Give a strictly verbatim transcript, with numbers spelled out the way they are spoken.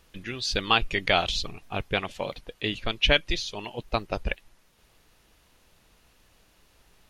Aggiunse Mike Garson al pianoforte e i concerti sono ottantatré.